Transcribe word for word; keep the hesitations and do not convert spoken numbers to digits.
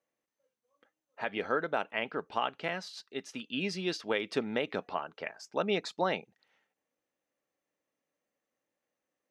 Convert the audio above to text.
Have you heard about Anchor Podcasts? It's the easiest way to make a podcast. Let me explain.